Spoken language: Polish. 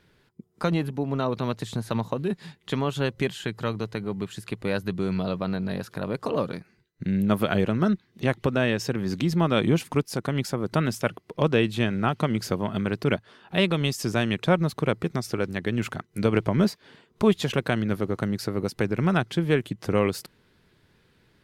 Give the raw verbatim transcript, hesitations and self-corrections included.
Koniec boomu na automatyczne samochody? Czy może pierwszy krok do tego, by wszystkie pojazdy były malowane na jaskrawe kolory? Nowy Iron Man? Jak podaje serwis Gizmodo, już wkrótce komiksowy Tony Stark odejdzie na komiksową emeryturę, a jego miejsce zajmie czarnoskóra piętnastoletnia geniuszka. Dobry pomysł? Pójście szlakami nowego komiksowego Spidermana czy Wielki Troll